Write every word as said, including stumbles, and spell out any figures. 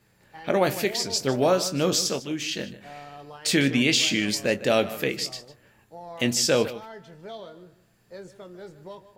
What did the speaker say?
How do I fix this? There was no solution to the issues that Doug faced. And so, is from this book